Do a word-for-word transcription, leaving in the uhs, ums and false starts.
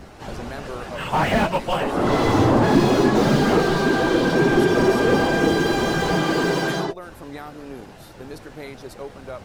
as a member of... I have a plan. Learned from Yahoo News that Mister Page has opened up